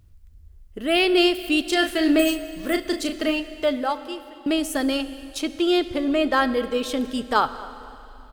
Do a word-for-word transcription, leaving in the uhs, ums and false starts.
रे ने फीचर फिल्में, वृत्तचित्रें ते लौह्की फिल्में सनै छित्तियें फिल्में दा निर्देशन कीता।